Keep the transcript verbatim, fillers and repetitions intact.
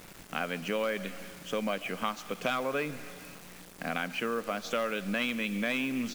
I've enjoyed so much your hospitality, and I'm sure if I started naming names,